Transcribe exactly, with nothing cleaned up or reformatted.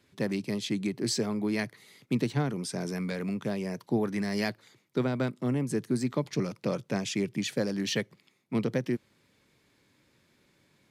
tevékenységét összehangolják, mintegy háromszáz ember munkáját koordinálják, továbbá a nemzetközi kapcsolattartásért is felelősek, mondta Pető.